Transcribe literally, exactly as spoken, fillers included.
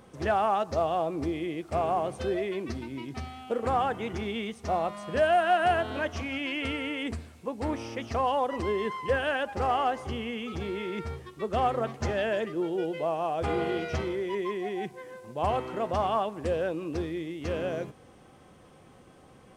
Взглядами косыми родились, как свет ночи, в гуще черных лет России, в городке Любавичи, окровавленные